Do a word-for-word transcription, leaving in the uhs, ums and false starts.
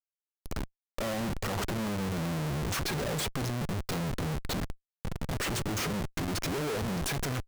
äh, brauchte man offizielle Ausbildung und dann, dann Abschlussprüfung für das Lehrerwerden et cetera.